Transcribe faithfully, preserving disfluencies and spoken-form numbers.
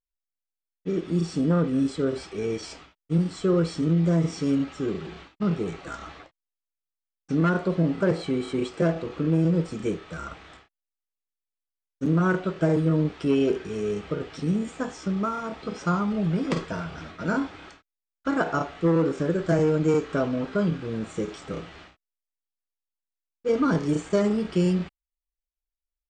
で、医師の臨床、えー、臨床診断支援ツールのデータ。スマートフォンから収集した匿名の地データ。スマート体温計、えー、これ検査スマートサーモメーターなのかなからアップロードされた体温データをもとに分析と。で、まあ実際に研